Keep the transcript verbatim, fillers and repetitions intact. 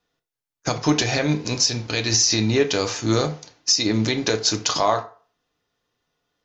Kaputte Hemden sind prädestiniert dafür, sie im Winter zu tragen.